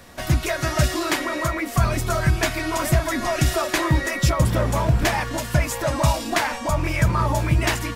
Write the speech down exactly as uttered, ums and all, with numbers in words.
Together like glue, and when we finally started making noise, everybody fell through. They chose their own path, will face their own wrath, while me and my homie Nasty